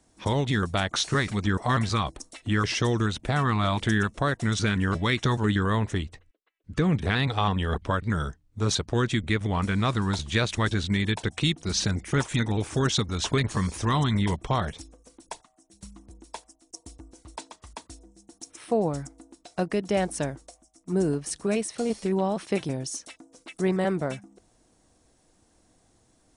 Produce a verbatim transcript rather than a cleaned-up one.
Hold your back straight with your arms up, your shoulders parallel to your partner's and your weight over your own feet. Don't hang on your partner. The support you give one another is just what is needed to keep the centrifugal force of the swing from throwing you apart. four. A good dancer moves gracefully through all figures. Remember,